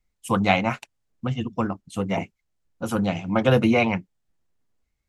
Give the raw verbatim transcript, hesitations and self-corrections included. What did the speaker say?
ส่วนใหญ่นะไม่ใช่ทุกคนหรอกส่วนใหญ่แล้วส่วนใหญ่มันก็เลยไปแย่งกัน